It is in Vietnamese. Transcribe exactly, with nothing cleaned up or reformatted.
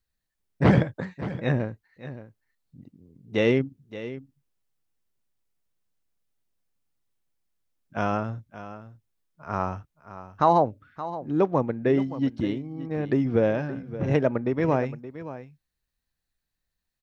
vậy vậy ờ ờ không không lúc mà mình đi di chuyển, ờ, đi về á, hay là mình đi máy bay?